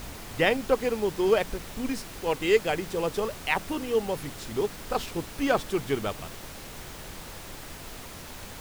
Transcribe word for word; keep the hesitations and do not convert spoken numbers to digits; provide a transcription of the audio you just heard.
গ্যাংটকের মতো একটা ট্যুরিস্ট স্পটে গাড়ি চলাচল এত নিয়মমাফিক ছিল তা সত্যিই আশ্চর্যের ব্যাপার।